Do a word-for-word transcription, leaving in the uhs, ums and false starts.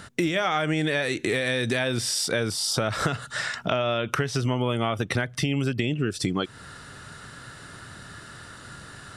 Yeah, I mean, as as uh, uh, Chris is mumbling off, the Connect team was a dangerous team. Like,